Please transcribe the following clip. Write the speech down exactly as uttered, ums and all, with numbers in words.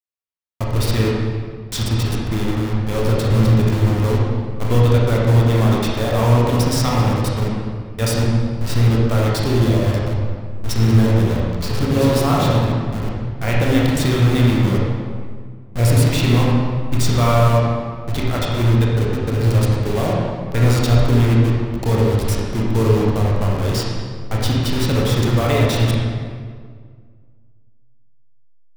prostě třicet šest pilů, jo, takže to teď bylo. A bylo to takové jako hodně maličké, ale ono to vlastně sám nerostlo. Já jsem si někdo ptal, jak jsi to udělal, já jsem nic neudělal. Co to bylo zvláštní? A je tam nějaký přirozený vývoj. Já jsem si všiml, i třeba u těch ačkových interpretů, které jsem zastupoval, tak na začátku měli korovce, tu korovu fanbase. A čím, čím se rozšiřovali a čím